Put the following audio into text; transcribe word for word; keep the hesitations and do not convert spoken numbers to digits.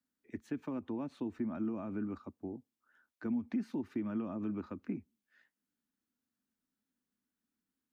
את ספר התורה שורפים על לא עוול בכפו, גם אותי שורפים על לא עוול בכפי.